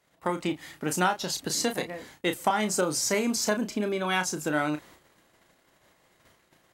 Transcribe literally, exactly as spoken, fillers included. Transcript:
protein, but it's not just specific. It finds those same seventeen amino acids that are on